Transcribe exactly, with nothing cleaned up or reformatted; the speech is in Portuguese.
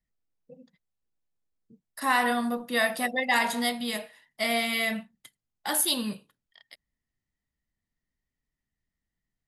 Caramba, pior que é verdade, né, Bia? É, assim,